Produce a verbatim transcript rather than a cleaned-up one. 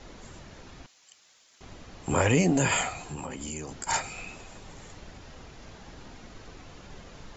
Марина Могилка.